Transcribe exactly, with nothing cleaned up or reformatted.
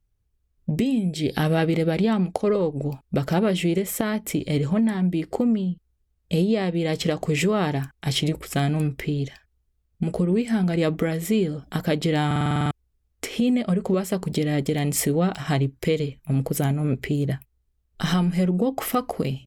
Bingi ababaire bari aha mukoro ogwo bakaba bajwaire esaati eriho namba ikumi ei yabaire akira kujwara akiri kuzaana omupiira. Mukuru w'ihanga lya Brazil akagira tihiine orikubaasa kugerageranisibwa ahari Pele omu kuzaana omupiira. Aha muheru gw'okufa kwe